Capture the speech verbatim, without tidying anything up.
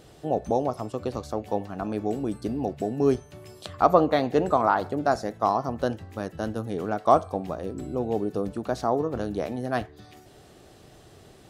một bốn và thông số kỹ thuật sau cùng là năm mươi bốn mười chín một bốn mươi. Ở phần càng kính còn lại chúng ta sẽ có thông tin về tên thương hiệu Lacoste cùng với logo biểu tượng chú cá sấu rất là đơn giản như thế này.